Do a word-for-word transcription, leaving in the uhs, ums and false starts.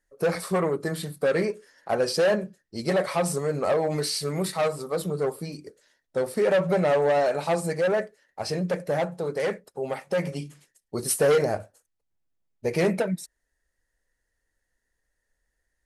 تحفر وتمشي في طريق علشان يجي لك حظ منه، او مش مش حظ بس، اسمه توفيق. توفيق ربنا، هو الحظ جالك عشان انت اجتهدت وتعبت ومحتاج دي وتستاهلها. لكن انت